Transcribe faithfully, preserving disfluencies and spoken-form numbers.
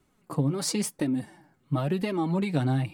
このシステム、まるで守りがない。